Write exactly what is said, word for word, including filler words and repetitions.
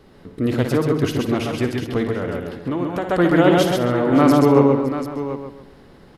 Не хотел бы ты, чтобы наши детки поиграли? Ну, вот так поиграли, что у нас было...